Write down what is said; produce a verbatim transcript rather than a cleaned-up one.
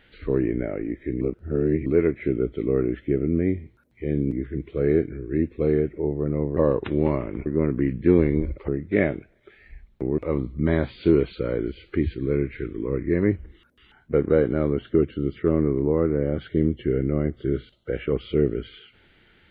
for you now. You can look at her literature that the Lord has given me, and you can play it and replay it over and over. Part one, we're going to be doing her again. Of mass suicide. It's a piece of literature the Lord gave me. But right now, let's go to the throne of the Lord and ask Him to anoint this special service.